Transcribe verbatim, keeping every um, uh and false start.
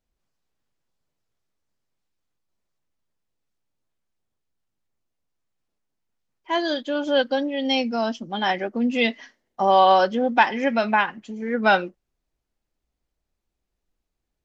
它的就是根据那个什么来着，根据呃，就是把日本版，就是日本